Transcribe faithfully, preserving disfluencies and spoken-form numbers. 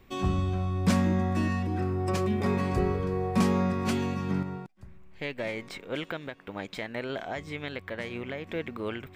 Hey guys, welcome back to my channel. आज मैं लेकर आई हूँ लाइट वेट गोल्ड